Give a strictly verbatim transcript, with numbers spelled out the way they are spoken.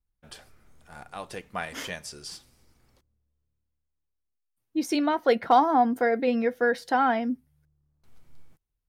Uh, I'll take my chances. You seem awfully calm for it being your first time.